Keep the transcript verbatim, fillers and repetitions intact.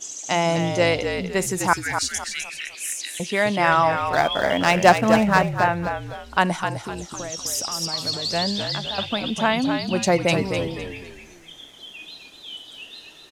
And uh, this is how here and now, forever. And I definitely had some unhealthy grips on my religion at that point in time, which I think